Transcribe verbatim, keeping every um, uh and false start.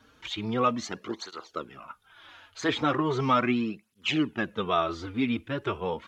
Přiměla by se, proč se zastavila. Slečna Rosemary Gilpetová z Willy Petterhof